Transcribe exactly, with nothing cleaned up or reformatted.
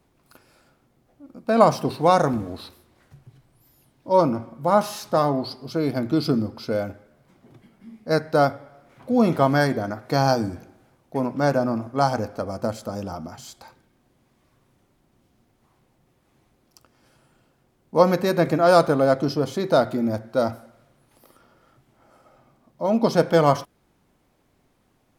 Pelastusvarmuus on vastaus siihen kysymykseen, että kuinka meidän käy, kun meidän on lähdettävä tästä elämästä. Voimme tietenkin ajatella ja kysyä sitäkin, että onko se pelastus